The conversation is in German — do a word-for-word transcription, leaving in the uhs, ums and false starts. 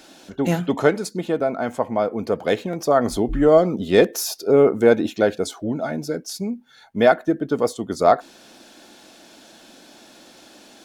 Du, ja. du könntest mich ja dann einfach mal unterbrechen und sagen, so Björn, jetzt äh, werde ich gleich das Huhn einsetzen. Merk dir bitte, was du gesagt hast.